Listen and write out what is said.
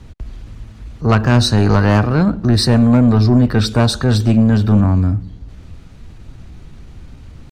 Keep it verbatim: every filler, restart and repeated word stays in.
La caça i la guerra li semblen les úniques tasques dignes d'un home.